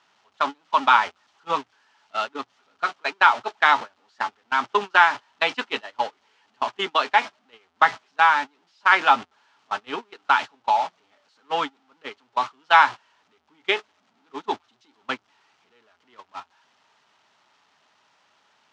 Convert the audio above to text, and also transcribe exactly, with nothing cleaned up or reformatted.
một trong những con bài thường uh, được các lãnh đạo cấp cao của Đảng Cộng sản Việt Nam tung ra ngay trước kỳ đại hội. Họ tìm mọi cách để vạch ra những sai lầm, và nếu hiện tại không có thì sẽ lôi những vấn đề trong quá khứ ra để quy kết đối thủ chính trị của mình. Thì đây là cái điều mà